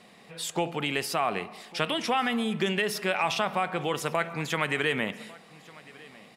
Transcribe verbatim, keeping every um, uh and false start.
scopurile sale. Și atunci oamenii gândesc că așa fac, că vor să facă, cum ziceam mai devreme,